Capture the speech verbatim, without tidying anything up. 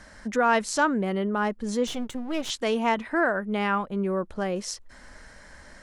drive some men in my position to wish they had her now in your place.